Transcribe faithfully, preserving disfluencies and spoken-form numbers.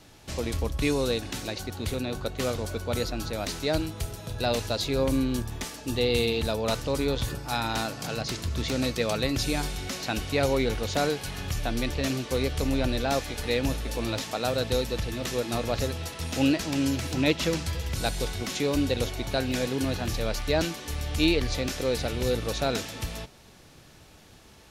Polideportivo de la Institución Educativa Agropecuaria San Sebastián, la dotación de laboratorios a, a las instituciones de Valencia, Santiago y El Rosal. También tenemos un proyecto muy anhelado que creemos que con las palabras de hoy del señor gobernador va a ser un, un, un hecho, la construcción del Hospital Nivel uno de San Sebastián y el Centro de Salud del Rosal.